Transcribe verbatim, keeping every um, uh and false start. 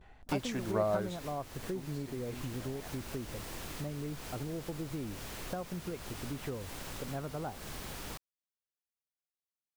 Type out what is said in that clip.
I it think should rise. Coming at last to treat inebriation as it ought to be treated, namely as an awful disease, self-inflicted to be sure, but nevertheless